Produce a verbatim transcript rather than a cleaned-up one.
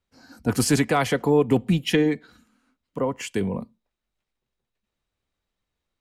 Tak to si říkáš jako do píči, proč, ty vole?